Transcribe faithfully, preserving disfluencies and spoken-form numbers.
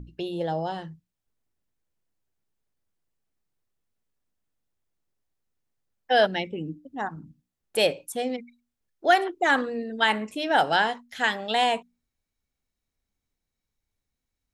กี่ปีแล้วอะเออหมายถึงที่ทำเจ็ดใช่ไหมอ้วนจำวันที่แบบว่าครั้งแรก